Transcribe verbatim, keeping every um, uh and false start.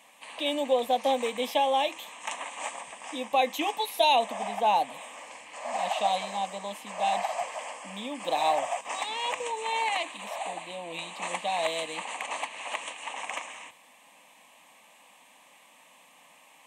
Quem não gostar também, deixa like. E partiu pro salto, gurizada. Baixar aí na velocidade mil graus. Ah, moleque, se perder o ritmo já era, hein.